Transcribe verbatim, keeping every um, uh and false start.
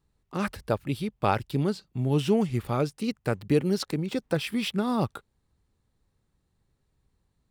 اتھ تفریحی پارکہ منٛز موزون حفاظتی تدبیرن ہنٛز کمی چھےٚ تشویشناک۔